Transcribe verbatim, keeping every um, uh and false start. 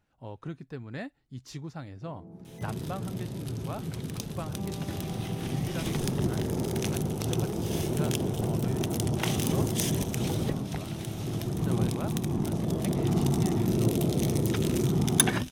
어, 그렇기 때문에 이 지구상에서 남방 한계신들과 북방 한계신들이 유일하게 존재하는 문제가 있으니까 어, 너희들이 문자발과 세계의 진리에 대해서